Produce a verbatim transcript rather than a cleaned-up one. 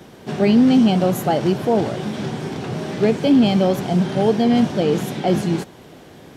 Bring the handles slightly forward. Grip the handles and hold them in place as you